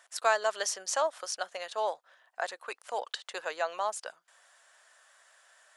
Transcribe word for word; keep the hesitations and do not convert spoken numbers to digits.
Squire Lovelace himself was nothing at all, at a quick thought to her young master.